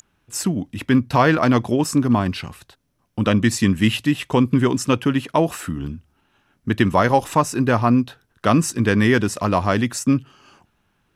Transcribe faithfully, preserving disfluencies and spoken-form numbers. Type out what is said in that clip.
zu, ich bin Teil einer großen Gemeinschaft. Und ein bisschen wichtig konnten wir uns natürlich auch fühlen. Mit dem Weihrauchfass in der Hand, ganz in der Nähe des Allerheiligsten